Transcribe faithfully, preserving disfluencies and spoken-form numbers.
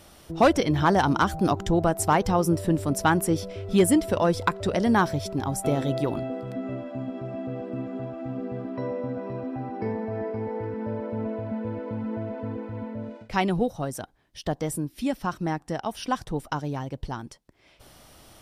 Heute in Halle am achten Oktober zweitausendfünfundzwanzig. Hier sind für euch aktuelle Nachrichten aus der Region. Keine Hochhäuser, stattdessen vier Fachmärkte auf Schlachthofareal geplant.